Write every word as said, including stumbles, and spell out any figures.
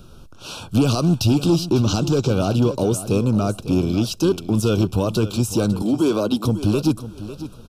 Wir haben täglich im Handwerkerradio aus Dänemark berichtet. Unser Reporter Christian Grube war die komplette